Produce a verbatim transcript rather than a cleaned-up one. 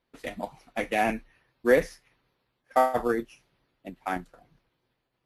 example. Again, risk, coverage, and time frame.